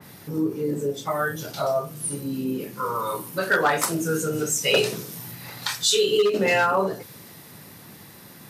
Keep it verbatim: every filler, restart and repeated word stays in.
who is in charge of the um, liquor licenses in the state. She emailed